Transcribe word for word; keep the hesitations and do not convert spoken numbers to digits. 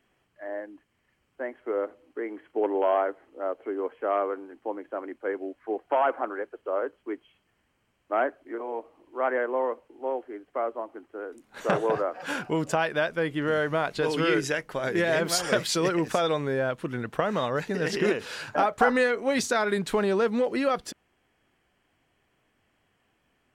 and thanks for bringing sport alive uh, through your show and informing so many people for five hundred episodes, which, mate, you're radio lo- loyalty as far as I'm concerned. So well done. We'll take that. Thank you very much. That's we'll really, use that quote. Yeah, again, abs- absolutely. Yes. We'll put it on the uh, put it in a promo. I reckon that's yeah, good. Yeah. Uh, Premier, we started in twenty eleven. What were you up to?